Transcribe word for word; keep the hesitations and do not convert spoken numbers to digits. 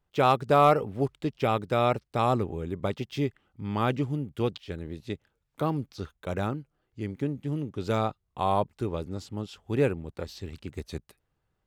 چاک دار وُٹھ تہٕ چاک دار تال وٲلۍ بچہٕ چھِ ماجہِ ہُنٛد دۄد چٮ۪نہٕ وِزِ کم ژٕکھ کڑان، ییٚمہِ کِنۍ تِہُنٛد غذا، آب تہٕ وزنَس منٛز ہُرٮ۪ر مُتٲثِر ہٮ۪کہِ گٔژھِتھ۔